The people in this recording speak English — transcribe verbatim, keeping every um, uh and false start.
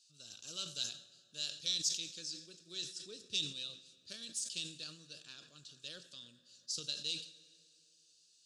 that. I love that. That parents can, because with, with, with Pinwheel, parents can download the app onto their phone so that they